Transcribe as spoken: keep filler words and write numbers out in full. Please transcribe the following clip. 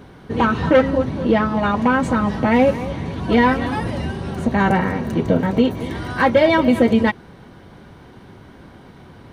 tahun yang lama sampai yang sekarang gitu. Nanti ada yang bisa dinaik